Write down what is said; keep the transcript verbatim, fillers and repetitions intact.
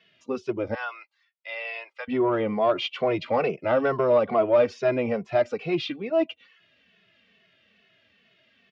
listed with him in February and March twenty twenty. And I remember like my wife sending him texts like, hey, should we like